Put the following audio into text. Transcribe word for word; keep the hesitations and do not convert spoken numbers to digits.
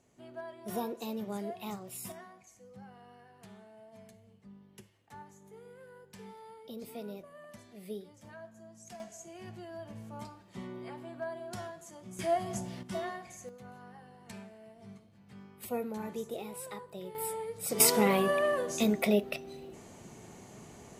than anyone else. Infinite V. For more B T S updates, subscribe and click